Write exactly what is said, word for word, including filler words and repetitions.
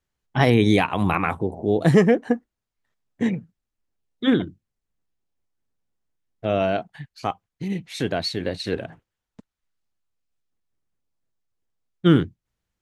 哎呀，马马虎虎。嗯，呃，好，是的，是的，是的。嗯。